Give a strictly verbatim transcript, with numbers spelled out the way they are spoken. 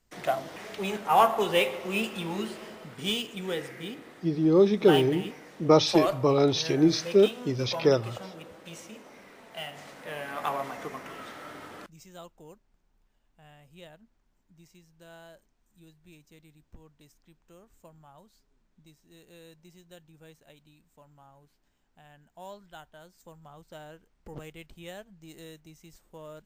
Então, in our project we use V U S B. Ideològicament va ser valencianista i d'esquerra. This is our code. Uh, here, this is the U S B H I D report descriptor for mouse. This uh, uh, this is the device I D for mouse, and all data for mouse are provided here. The, uh, this is for